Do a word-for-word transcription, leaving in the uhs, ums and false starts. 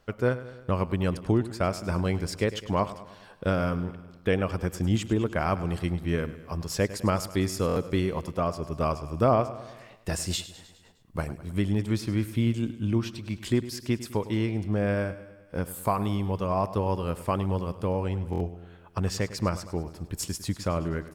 Nachher bin ich ans Pult gesessen, da haben wir irgendeinen Sketch gemacht. Ähm, dann hat es einen Einspieler gegeben, wo ich irgendwie an der Sexmesse besser bin oder das oder das oder das. Das ist, ich will nicht wissen, wie viele lustige Clips gibt es von irgendeinem äh, funny Moderator oder einer funny Moderatorin, die an eine Sexmesse geht und ein bisschen das Zeug anschaut.